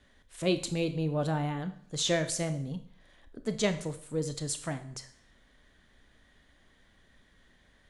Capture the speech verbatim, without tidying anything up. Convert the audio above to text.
Fate made me what I am, the sheriff's enemy, but the gentle visitor's friend.